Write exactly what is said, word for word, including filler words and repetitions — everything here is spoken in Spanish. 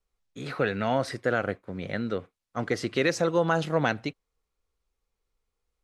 Híjole, no, sí te la recomiendo. Aunque si quieres algo más romántico,